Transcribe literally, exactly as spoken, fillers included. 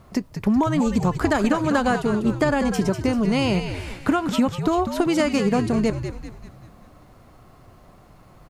돈 버는 이익이 더 크다 이런 문화가 좀 있다라는 지적 때문에 그럼 기업도 소비자에게 이런 정도의